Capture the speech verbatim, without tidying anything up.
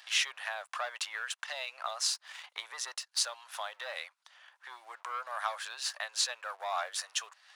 should have privateers paying us a visit some fine day, who would burn our houses and send our wives and children